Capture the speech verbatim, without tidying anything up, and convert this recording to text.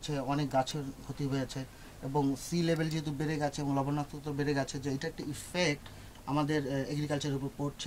অনেক গাছের ক্ষতি হয়েছে এবং সি লেভেল যেহেতু বেড়ে গেছে এবং লবণাক্ততা বেড়ে গেছে, যে এটা একটা ইফেক্ট আমাদের এগ্রিকালচারের উপর পড়ছে।